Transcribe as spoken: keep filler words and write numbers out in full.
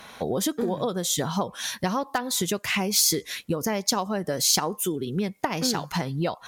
我是国二的时候、嗯、然后当时就开始有在教会的小组里面带小朋友、